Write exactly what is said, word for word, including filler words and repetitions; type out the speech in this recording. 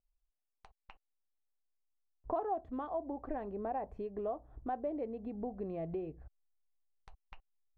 Korot ma obuk rangi maratiglo ma bende nigi bugni adek.